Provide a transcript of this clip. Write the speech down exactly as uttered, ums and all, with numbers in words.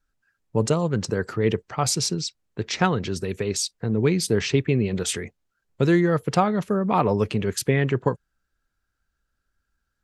We'll delve into their creative processes, the challenges they face, and the ways they're shaping the industry. Whether you're a photographer or model looking to expand your portfolio,